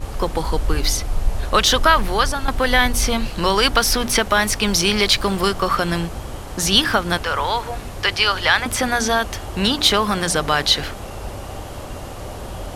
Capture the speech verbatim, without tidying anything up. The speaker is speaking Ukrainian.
похопився. От шукав воза на полянці, воли пасуться панським зіллячком викоханим. З'їхав на дорогу, тоді оглянеться назад, нічого не забачив.